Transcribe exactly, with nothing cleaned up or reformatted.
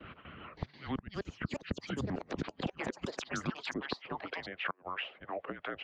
It would be, you know, pay attention